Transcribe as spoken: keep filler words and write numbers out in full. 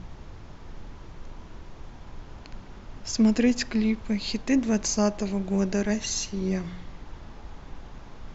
смотреть клипы хиты двадцатого года россия